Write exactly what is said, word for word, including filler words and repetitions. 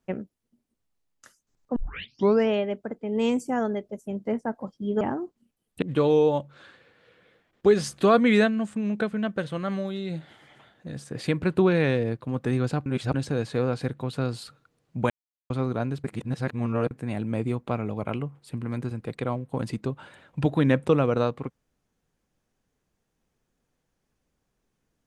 como de, de pertenencia, donde te sientes acogido. Yo, pues toda mi vida no fui- nunca fui una persona muy, este, siempre tuve, como te digo, esa, ese deseo de hacer cosas buenas, cosas grandes, pequeñas, como no tenía el medio para lograrlo. Simplemente sentía que era un jovencito un poco inepto, la verdad, porque